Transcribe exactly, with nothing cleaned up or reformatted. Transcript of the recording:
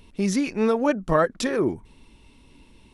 He's eaten the wood part, too.